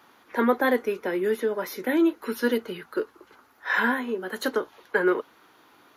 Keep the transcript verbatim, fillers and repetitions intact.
保たれていた友情が次第に崩れてゆく。はい、またちょっと、あの、